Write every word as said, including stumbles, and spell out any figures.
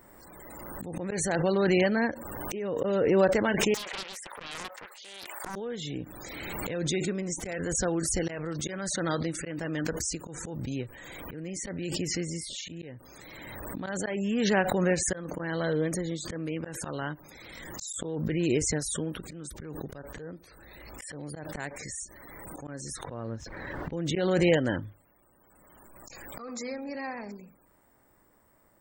Vou conversar com a Lorena. Eu, eu até marquei a entrevista com ela porque hoje é o dia que o Ministério da Saúde celebra o Dia Nacional do Enfrentamento à Psicofobia. Eu nem sabia que isso existia. Mas aí, já conversando com ela antes, a gente também vai falar sobre esse assunto que nos preocupa tanto, que são os ataques com as escolas. Bom dia, Lorena. Bom dia, Miralli.